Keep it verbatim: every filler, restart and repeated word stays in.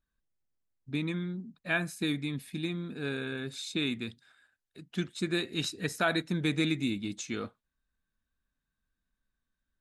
Benim en sevdiğim film e, şeydi. E, Türkçe'de Eş- Esaretin Bedeli diye geçiyor.